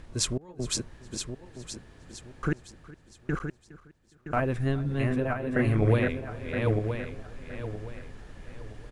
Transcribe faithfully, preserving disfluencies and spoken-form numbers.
This world is this world is pretty pretty side of him and bring him away, away, away, away.